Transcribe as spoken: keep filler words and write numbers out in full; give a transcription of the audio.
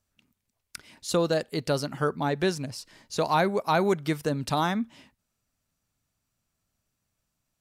so that it doesn't hurt my business. So I, w- I would give them time